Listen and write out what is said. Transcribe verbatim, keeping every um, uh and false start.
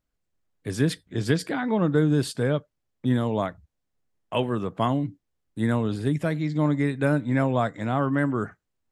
is this, is this guy going to do this step, you know, like over the phone? You know, does he think he's going to get it done? You know, like, and I remember